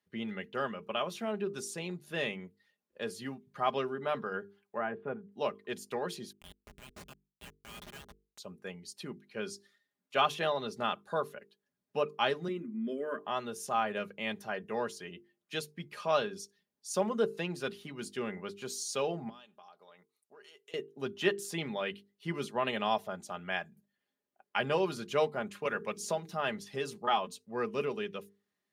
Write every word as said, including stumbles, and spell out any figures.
being McDermott, but I was trying to do the same thing as you probably remember, where I said, look, it's Dorsey's some things too, because Josh Allen is not perfect, but I lean more on the side of anti-Dorsey just because some of the things that he was doing was just so mind-boggling, where it, it legit seemed like he was running an offense on Madden. I know it was a joke on Twitter, but sometimes his routes were literally the